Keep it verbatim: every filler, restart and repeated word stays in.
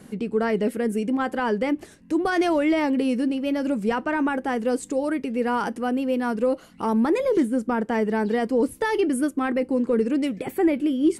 ಕೂಡ ಇದೆ ಫ್ರೆಂಡ್ಸ್. ಇದು ಮಾತ್ರ ಅಲ್ಲದೆ ತುಂಬಾನೇ ಒಳ್ಳೆ ಅಂಗಡಿ ಇದು. ನೀವೇನಾದರೂ ವ್ಯಾಪಾರ ಮಾಡ್ತಾ ಇದ್ದೀರಾ, ಸ್ಟೋರ್ ಇಟ್ಟಿದ್ದೀರಾ, ಅಥವಾ ನೀವೇನಾದರೂ ಮನೇಲಿ ಬಿಸ್ನೆಸ್ ಮಾಡ್ತಾ ಇದ್ದೀರಾ ಅಂದರೆ ಅಥವಾ ಹೊಸದಾಗಿ ಬಿಸ್ನೆಸ್ ಮಾಡಬೇಕು ಅಂದ್ಕೊಂಡಿದ್ರು ನೀವು ಡೆಫಿನೆಟ್ಲಿ ಈ